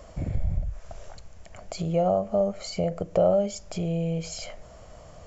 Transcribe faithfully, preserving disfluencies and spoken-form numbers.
дьявол всегда здесь